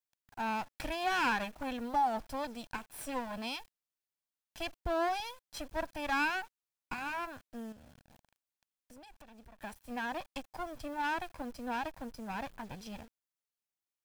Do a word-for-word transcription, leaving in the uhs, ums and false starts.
uh, creare quel moto di azione che poi ci porterà a mh, smettere di procrastinare e continuare, continuare, continuare ad agire.